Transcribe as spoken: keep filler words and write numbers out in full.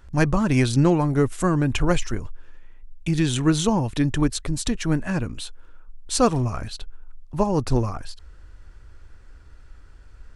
My body is no longer firm and terrestrial. It is resolved into its constituent atoms, subtilized, volatilized.